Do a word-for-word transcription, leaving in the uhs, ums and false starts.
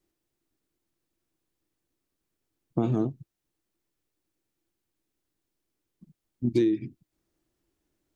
हाँ, हाँ। जी।